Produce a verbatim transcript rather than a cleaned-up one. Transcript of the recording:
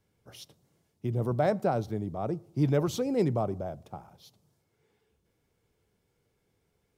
He'd never baptized anybody. He'd never seen anybody baptized.